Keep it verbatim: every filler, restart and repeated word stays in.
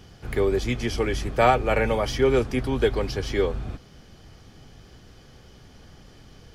que ho desitgi sol·licitar la renovació del títol de concessió.